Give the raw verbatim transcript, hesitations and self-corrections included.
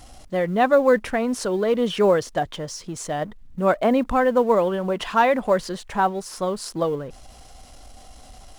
"There never were trains so late as yours, Duchess," he said, "nor any part of the world in which hired horses travel so slowly."